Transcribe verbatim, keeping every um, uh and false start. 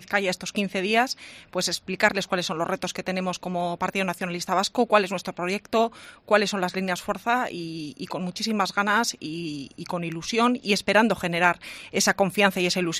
Vizcaya estos quince días, pues explicarles cuáles son los retos que tenemos como Partido Nacionalista Vasco, cuál es nuestro proyecto, cuáles son las líneas fuerza y, y con muchísimas ganas y, y con ilusión y esperando generar esa confianza y esa ilusión